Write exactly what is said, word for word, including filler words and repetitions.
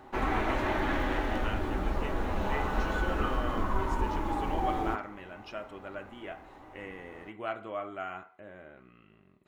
Dall'A D I A eh, riguardo alla, ehm,